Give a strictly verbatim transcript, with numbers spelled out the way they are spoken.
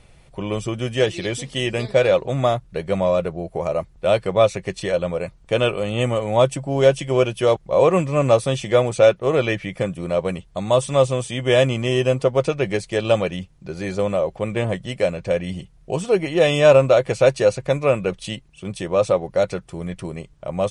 Kullum sojoji a shirye suke don kare al'umma da gamawa da Boko Haram, da haka ba sakaci a lamarin. Kanar Onyema Nwachukwu ya ci gaba da cewa ba wa rundunar na son shiga musayar ɗora laifi kan juna ba ne, amma suna son su yi bayani ne don tabbatar da gaskiyar lamari da zai zauna a kundin hakika na tarihi. Wasu daga iyayen yaran da aka sace a sakandaren Dabci sun ce ba sa buƙatar tone-tone, amma